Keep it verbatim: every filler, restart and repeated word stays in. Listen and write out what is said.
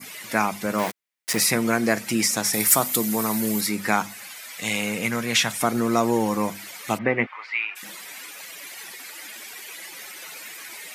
però se sei un grande artista, se hai fatto buona musica e, e non riesci a farne un lavoro, va bene così.